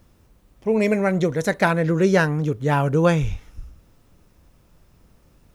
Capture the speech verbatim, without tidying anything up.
พรุ่งนี้เป็นวันหยุดราชการในรู้หรือยังหยุดยาวด้วย